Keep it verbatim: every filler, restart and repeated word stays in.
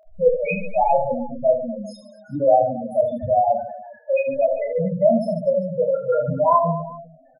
So eight thousand investments utilizing the Husky Cloud. And uh, we've done some things that are beyond